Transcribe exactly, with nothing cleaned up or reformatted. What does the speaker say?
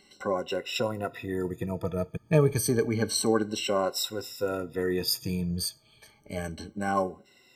project showing up here. We can open it up and we can see that we have sorted the shots with uh, various themes. And now